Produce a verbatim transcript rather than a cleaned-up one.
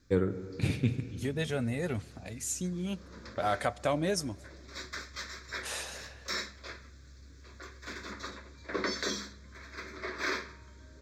Rio de Janeiro? Aí sim, hein? A capital mesmo?